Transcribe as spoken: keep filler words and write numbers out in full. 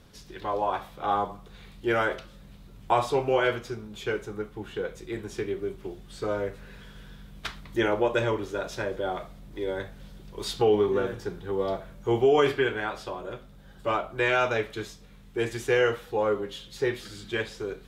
in my life. Um, you know, I saw more Everton shirts than Liverpool shirts in the city of Liverpool. So, you know, what the hell does that say about, you know, small little yeah. Everton who are who have always been an outsider, but now they've just there's this air of flow which seems to suggest that